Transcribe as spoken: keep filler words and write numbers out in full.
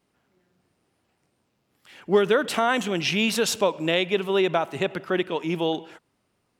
Were there times when Jesus spoke negatively about the hypocritical, evil